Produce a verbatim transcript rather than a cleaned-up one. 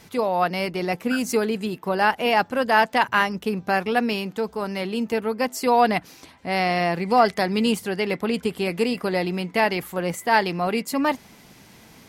La questione della crisi olivicola è approdata anche in Parlamento con l'interrogazione eh, rivolta al Ministro delle Politiche Agricole, Alimentari e Forestali Maurizio Martini